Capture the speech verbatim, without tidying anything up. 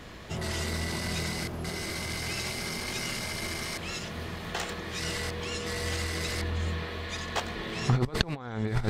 Chyba tu mają wjechać.